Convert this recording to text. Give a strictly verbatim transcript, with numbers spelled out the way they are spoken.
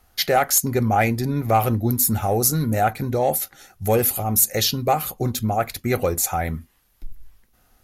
Stärksten Gemeinden waren Gunzenhausen, Merkendorf, Wolframs-Eschenbach und Markt Berolzheim.